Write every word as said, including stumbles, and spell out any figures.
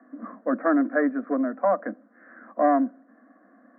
or turning pages when they're talking. Um,